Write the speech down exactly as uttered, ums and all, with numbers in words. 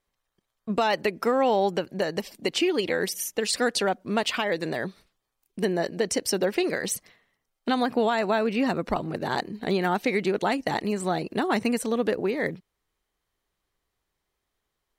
but the girl, the, the, the, the cheerleaders, their skirts are up much higher than their, than the, the tips of their fingers. And I'm like, well, why, why would you have a problem with that? You know, I figured you would like that. And he's like, no, I think it's a little bit weird.